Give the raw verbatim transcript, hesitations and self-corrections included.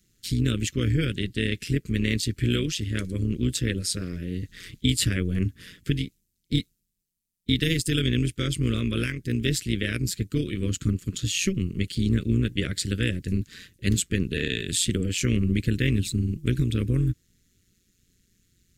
Kina, og vi skulle have hørt et uh, klip med Nancy Pelosi her, hvor hun udtaler sig uh, i Taiwan. Fordi i, i dag stiller vi nemlig spørgsmål om, hvor langt den vestlige verden skal gå i vores konfrontation med Kina, uden at vi accelererer den anspændte uh, situation. Michael Danielsen, velkommen til rapporterne.